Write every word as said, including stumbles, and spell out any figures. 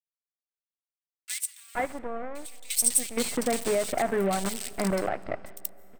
Isidoro introduced his idea to everyone, and they liked it.